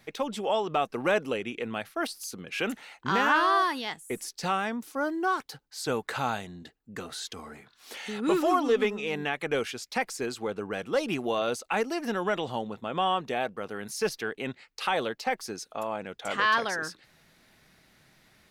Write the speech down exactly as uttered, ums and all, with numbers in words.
I told you all about the red lady in my first submission. Now, ah, yes. It's time for a not-so-kind ghost story. Ooh. Before living in Nacogdoches, Texas, where the red lady was, I lived in a rental home with my mom, dad, brother, and sister in Tyler, Texas. Oh, I know Tyler, Tyler. Texas.